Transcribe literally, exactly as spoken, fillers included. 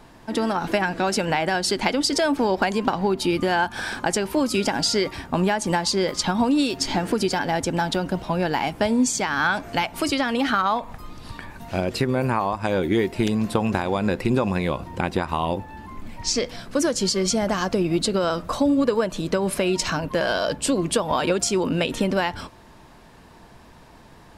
当中呢，非常高兴我们来到是台中市政府环境保护局的啊这个副局长室，我们邀请到是陈宏毅陈副局长来到节目当中跟朋友来分享。来，副局长你好。呃，亲们好，还有乐听中台湾的听众朋友，大家好。是，不错。其实现在大家对于这个空污的问题都非常的注重哦，尤其我们每天都在